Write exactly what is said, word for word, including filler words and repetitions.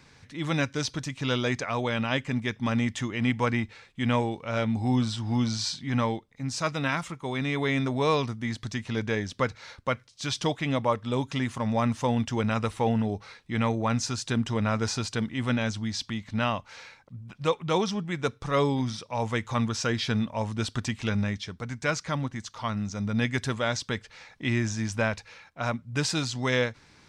Even at this particular late hour, and I can get money to anybody, you know, um, who's who's you know in Southern Africa or anywhere in the world at these particular days. But but just talking about locally from one phone to another phone, or you know one system to another system, even as we speak now. Th- those would be the pros of a conversation of this particular nature, but it does come with its cons, and the negative aspect is is that um, this is where